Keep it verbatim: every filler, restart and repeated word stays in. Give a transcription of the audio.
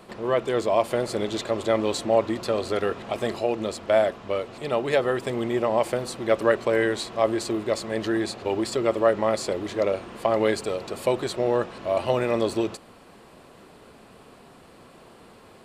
We're right there as an offense, and it just comes down to those small details that are, I think, holding us back. But, you know, we have everything we need on offense. We got the right players. Obviously, we've got some injuries, but we still got the right mindset. We just got to find ways to, to focus more, uh, hone in on those little